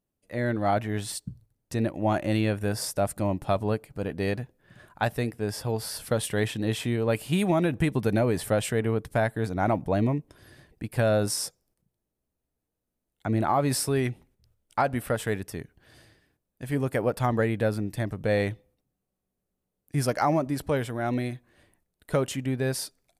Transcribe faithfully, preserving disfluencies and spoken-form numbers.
Aaron Rodgers didn't want any of this stuff going public, but it did. I think this whole frustration issue, like he wanted people to know he's frustrated with the Packers, and I don't blame him because, I mean, obviously, I'd be frustrated too. If you look at what Tom Brady does in Tampa Bay, he's like, I want these players around me. Coach, you do this.